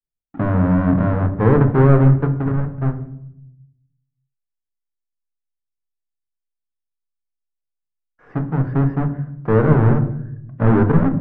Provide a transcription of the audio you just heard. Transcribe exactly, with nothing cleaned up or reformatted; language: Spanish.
Sí, pues sí, sí, te